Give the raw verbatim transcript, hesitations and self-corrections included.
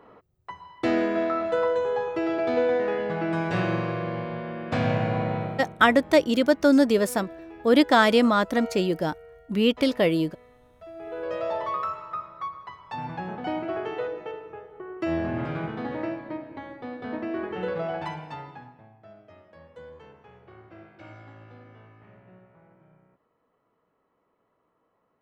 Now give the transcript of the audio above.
അടുത്ത ഇരുപത്തൊന്ന് ദിവസം ഒരു കാര്യം മാത്രം ചെയ്യുക, വീട്ടിൽ കഴിയുക.